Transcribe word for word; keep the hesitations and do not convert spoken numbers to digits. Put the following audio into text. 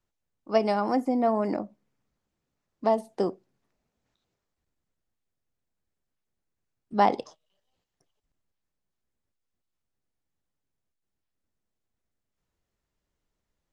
Bueno, vamos uno a uno. Vas tú. Vale.